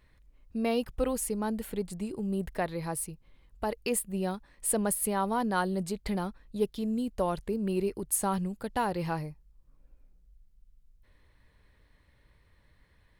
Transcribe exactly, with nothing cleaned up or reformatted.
ਮੈਂ ਇੱਕ ਭਰੋਸੇਮੰਦ ਫਰਿੱਜ ਦੀ ਉਮੀਦ ਕਰ ਰਿਹਾ ਸੀ, ਪਰ ਇਸ ਦੀਆਂ ਸਮੱਸਿਆਵਾਂ ਨਾਲ ਨਜਿੱਠਣਾ ਯਕੀਨੀ ਤੌਰ 'ਤੇ ਮੇਰੇ ਉਤਸ਼ਾਹ ਨੂੰ ਘਟਾ ਰਿਹਾ ਹੈ।